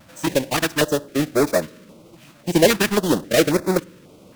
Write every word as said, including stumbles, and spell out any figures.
sichern Arbeitsplätze und Wohlstand. Diese neuen Technologien bleiben nicht nur